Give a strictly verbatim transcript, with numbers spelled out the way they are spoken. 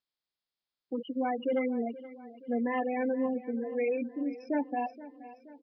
which is why getting like the mad animals and the raids and stuff, that